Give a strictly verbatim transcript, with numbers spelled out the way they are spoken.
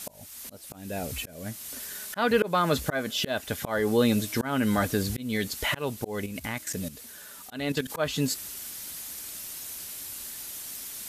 Let's find out, shall we? How did Obama's private chef, Tafari Williams, drown in Martha's Vineyard's paddleboarding accident? Unanswered questions